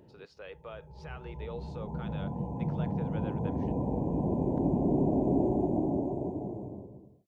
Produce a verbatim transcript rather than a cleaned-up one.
to this day, but sadly they also kind of neglected Red Dead Redemption.